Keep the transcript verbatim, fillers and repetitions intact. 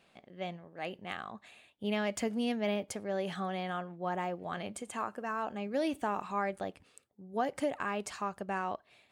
than right now. You know, it took me a minute to really hone in on what I wanted to talk about. And I really thought hard, like, what could I talk about